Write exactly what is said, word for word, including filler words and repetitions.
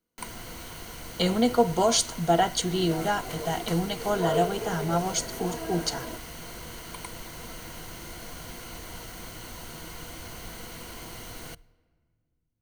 Ehuneko bost baratxuri ura eta ehuneko laurogeita hamabost ur hutsa.